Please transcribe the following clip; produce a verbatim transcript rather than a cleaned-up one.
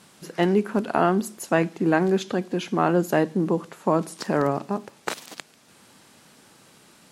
Des Endicott Arms zweigt die langgestreckte schmale Seitenbucht Ford's Terror ab.